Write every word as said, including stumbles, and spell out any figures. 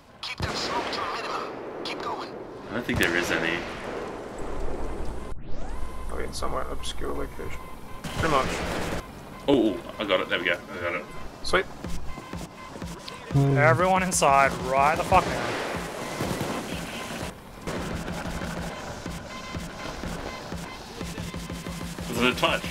Keep that smoke to a minimum. Keep going. I don't think there is any. Oh, in somewhere obscure location. Pretty much. Oh, I got it. There we go. I got it. Sweet. Everyone inside, right the fuck now. Was it a touch?